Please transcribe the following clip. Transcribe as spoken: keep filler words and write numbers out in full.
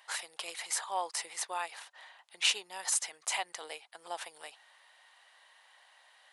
Finn gave his all to his wife, and she nursed him tenderly and lovingly.